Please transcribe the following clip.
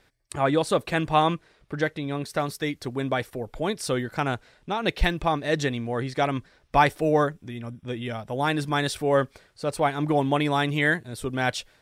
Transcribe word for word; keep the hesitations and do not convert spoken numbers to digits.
Uh, you also have KenPom projecting Youngstown State to win by four points, so you're kind of not in a KenPom edge anymore. He's got him by four. The, you know, the uh, the line is minus four, so that's why I'm going money line here, and this would match